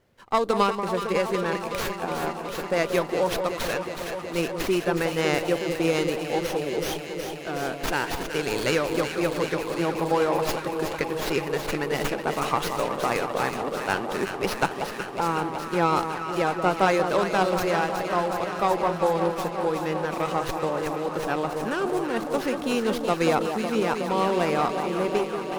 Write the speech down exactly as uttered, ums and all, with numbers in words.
Automaattisesti esimerkiksi, kun sä teet jonkun ostoksen, niin siitä menee joku pieni osuus ö, säästötilille, jo, jo, jo, jo, joka voi olla sitten kytketty siihen, että se menee sieltä rahastoon tai jotain muuta tämän tyyppistä. Ähm, ja, ja, tai on tällaisia, että kaupan, kaupan bonukset voi mennä rahastoon ja muuta sellaista. Nämä on mun mielestä tosi kiinnostavia, hyviä malleja levittää